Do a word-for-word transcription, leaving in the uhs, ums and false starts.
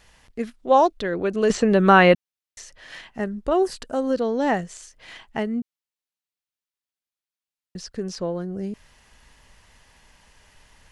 If Walter would listen to my advice and boast a little less, and consolingly,